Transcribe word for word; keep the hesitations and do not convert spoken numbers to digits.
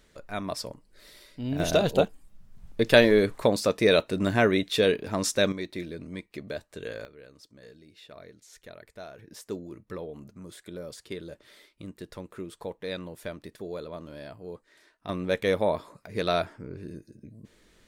Amazon. Mm, just det, just det. Jag kan ju konstatera att den här Reacher, han stämmer ju tydligen mycket bättre överens med Lee Childs karaktär. Stor, blond, muskulös kille. Inte Tom Cruise kort, en komma femtiotvå eller vad han nu är. Och han verkar ju ha hela